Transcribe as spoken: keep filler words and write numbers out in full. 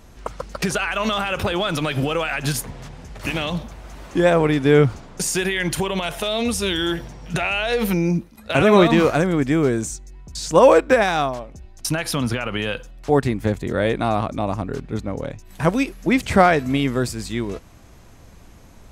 Because I don't know how to play ones. I'm like, what do I, I just, you know. Yeah, what do you do? Sit here and twiddle my thumbs or dive and I, I think what know. we do, I think what we do is slow it down. This next one's got to be it. fourteen fifty, right? Not, not one hundred. There's no way. Have we, we've tried me versus you